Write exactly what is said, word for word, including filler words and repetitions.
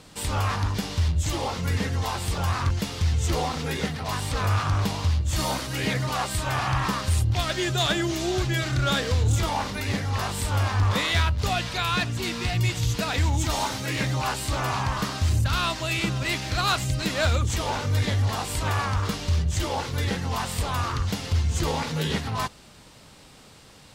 Черные глаза, черные глаза, черные глаза. Вспоминаю, умираю. Черные глаза. Я только о тебе мечтаю. Черные глаза. Самые прекрасные. Черные глаза, черные глаза, черные глаза.